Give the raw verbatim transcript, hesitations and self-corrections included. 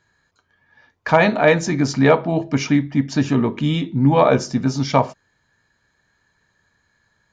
Kein einziges Lehrbuch beschrieb die Psychologie nur als die Wissenschaft.